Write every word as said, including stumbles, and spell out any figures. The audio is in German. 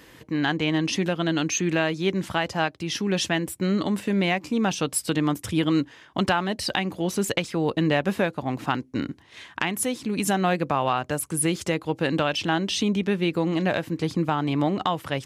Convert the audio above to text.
an denen Schülerinnen und Schüler jeden Freitag die Schule schwänzten, um für mehr Klimaschutz zu demonstrieren und damit ein großes Echo in der Bevölkerung fanden. Einzig Luisa Neugebauer, das Gesicht der Gruppe in Deutschland, schien die Bewegung in der öffentlichen Wahrnehmung aufrecht